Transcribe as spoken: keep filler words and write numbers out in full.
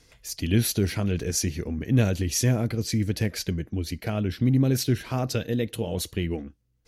Stilistisch handelt es sich um inhaltlich sehr aggressive Texte mit musikalisch minimalistisch harter Elektro-Ausprägung.